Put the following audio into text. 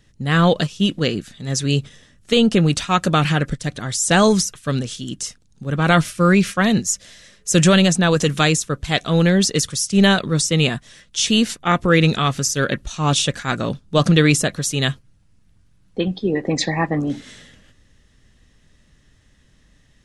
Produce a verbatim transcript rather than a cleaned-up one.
Now a heat wave. And as we think and we talk about how to protect ourselves from the heat, what about our furry friends? So joining us now with advice for pet owners is Christina Rosinia, Chief Operating Officer at Paws Chicago. Welcome to Reset, Christina. Thank you. Thanks for having me.